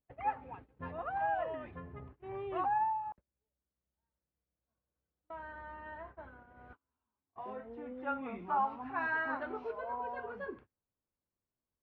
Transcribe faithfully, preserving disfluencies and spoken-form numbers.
Ôi. Má. Ôi, chứ chân nó xong tha. Cố chân, cố chân, cố chân, cố chân.